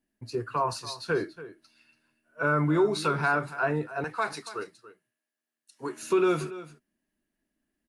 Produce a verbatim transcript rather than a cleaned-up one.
to your classes too. Um, we also have a, an aquatics room, which full of